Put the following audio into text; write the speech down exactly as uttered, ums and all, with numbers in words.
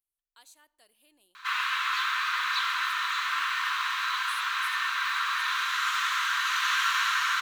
अशा तऱ्हेने हत्ती व मगरीचे द्वंद्व एक सहस्र वर्षे चालू होते.